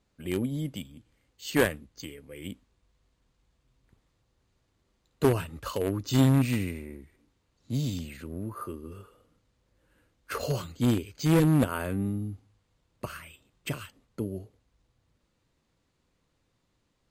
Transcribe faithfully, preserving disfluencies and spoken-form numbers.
刘一鼎炫解围。断头今日意如何？创业艰难百战多。